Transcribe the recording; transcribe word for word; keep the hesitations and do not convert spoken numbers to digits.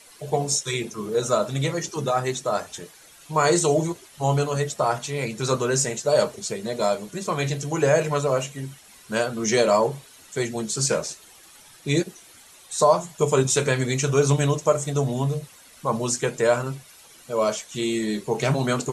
o conceito, exato. Ninguém vai estudar Restart. Mas houve um fenômeno Restart entre os adolescentes da época, isso é inegável. Principalmente entre mulheres, mas eu acho que, né, no geral, fez muito sucesso. E só que eu falei do C P M vinte e dois, Um Minuto para o Fim do Mundo, uma música eterna. Eu acho que qualquer momento que